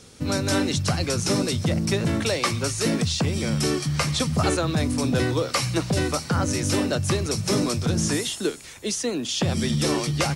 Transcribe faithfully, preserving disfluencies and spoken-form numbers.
Wenn er nicht Tiger so ne Jacke claim, das seh ich hinge. Schon was am Eng von der Brücke, ne Hofe Asi, so, das sind so fünfunddreißig Stück. Ich sind Champion, ja